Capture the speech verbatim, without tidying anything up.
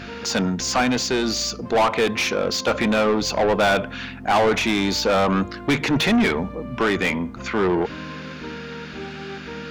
and sinuses, blockage, uh, stuffy nose, all of that, allergies. Um, we continue breathing through